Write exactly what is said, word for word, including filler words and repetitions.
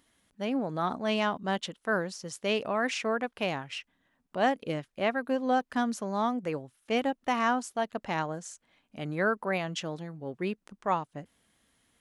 They will not lay out much at first, as they are short of cash, but if ever good luck comes along, they will fit up the house like a palace, and your grandchildren will reap the profit.